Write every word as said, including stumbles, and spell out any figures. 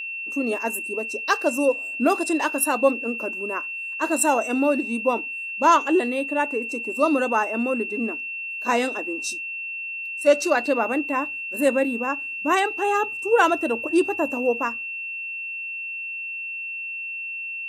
tuniyar arziki bace. Aka zo lokacin da aka sa bom ɗin Kaduna, aka sa wa 'yan maulidi bom, bawan Allah ne ya kira ta yace ki zo mu raba 'yan maulidin nan kayan abinci. Sai cewa ta babanta ba zai bari ba, bayan fa ya tura mata da kuɗi fa ta taho fa.